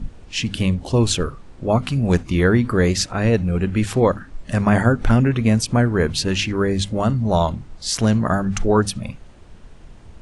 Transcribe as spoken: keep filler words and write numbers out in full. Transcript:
She came closer, walking with the airy grace I had noted before, and my heart pounded against my ribs as she raised one long, slim arm towards me.